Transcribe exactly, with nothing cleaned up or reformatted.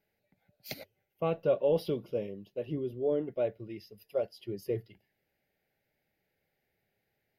Fatah also claimed that he was warned by police of threats to his safety.